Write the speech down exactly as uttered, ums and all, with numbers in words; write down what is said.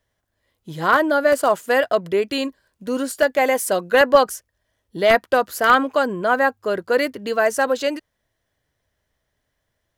ह्या नव्या सॉफ्टवॅर अपडेटीन दुरुस्त केले सगळे बग्स. लॅपटॉप सामको नव्या करकरीत डिव्हायसाभशेन दिसता.